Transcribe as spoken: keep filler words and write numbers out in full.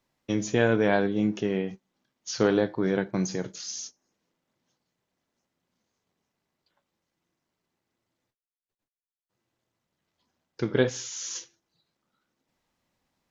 Experiencia de alguien que suele acudir a conciertos. ¿Tú crees?